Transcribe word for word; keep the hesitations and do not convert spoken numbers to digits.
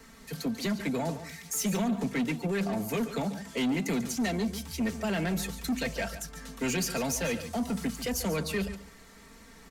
surtout bien plus grande, si grande qu'on peut y découvrir un volcan et une météo dynamique qui n'est pas la même sur toute la carte. Le jeu sera lancé avec un peu plus de quatre cents voitures